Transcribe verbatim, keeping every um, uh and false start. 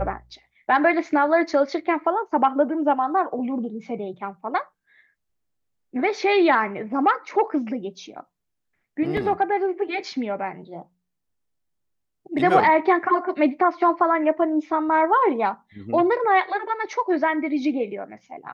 bence. Ben böyle sınavlara çalışırken falan sabahladığım zamanlar olurdu lisedeyken falan. Ve şey yani zaman çok hızlı geçiyor. Gündüz Hmm. o kadar hızlı geçmiyor bence. Bir de bu Bilmiyorum. erken kalkıp meditasyon falan yapan insanlar var ya, Hı hı. onların hayatları bana çok özendirici geliyor mesela.